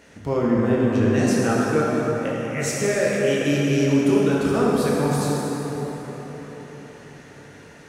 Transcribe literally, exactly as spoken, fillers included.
Pas lui-même une jeunesse, mais en tout cas, est-ce que, et, et, et autour de Trump se constitue